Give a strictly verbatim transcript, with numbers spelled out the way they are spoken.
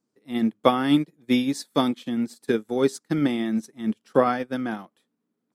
and bind these functions to voice commands and try them out.